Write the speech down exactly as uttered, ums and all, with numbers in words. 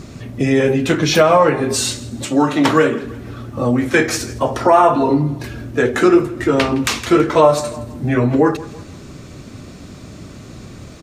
And he took a shower, and it's, it's working great. Uh, we fixed a problem that could have um, could have cost you know more.